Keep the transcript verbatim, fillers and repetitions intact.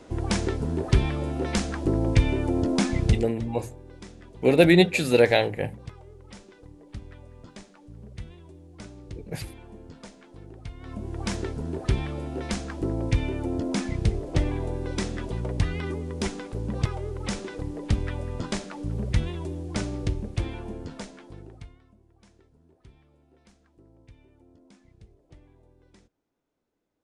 İnanılmaz. Burada bin üç yüz lira kanka.